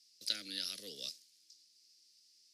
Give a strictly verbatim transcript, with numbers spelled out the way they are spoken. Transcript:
Tämmöinen ihan ruoat.